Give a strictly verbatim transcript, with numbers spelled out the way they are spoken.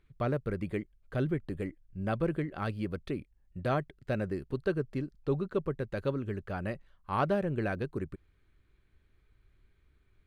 பல பிரதிகள், கல்வெட்டுகள், நபர்கள் ஆகியவற்றை டாட் தனது புத்தகத்தில் தொகுக்கப்பட்ட தகவல்களுக்கான ஆதாரங்களாக குறிப்பிட்டார்.